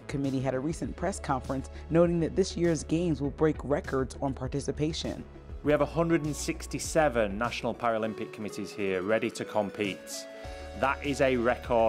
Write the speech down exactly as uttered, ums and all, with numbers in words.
Committee had a recent press conference noting that this year's Games will break records on participation. We have one hundred sixty-seven National Paralympic Committees here ready to compete. That is a record